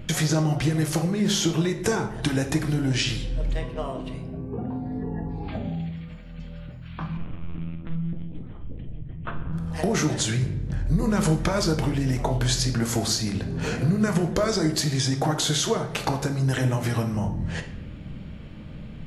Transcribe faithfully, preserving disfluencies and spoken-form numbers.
suffisamment bien informé sur l'état de la technologie. Aujourd'hui, nous n'avons pas à brûler les combustibles fossiles. Nous n'avons pas à utiliser quoi que ce soit qui contaminerait l'environnement.